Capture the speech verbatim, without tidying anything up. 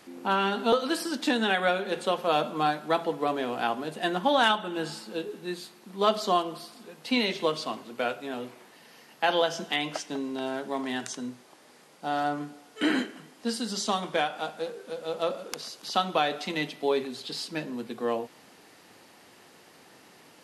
Uh, well, this is a tune that I wrote. It's off uh, my Rumpled Romeo album, it's, and the whole album is uh, these love songs, teenage love songs about you know adolescent angst and uh, romance. And um, this is a song about uh, uh, uh, uh, sung by a teenage boy who's just smitten with the girl.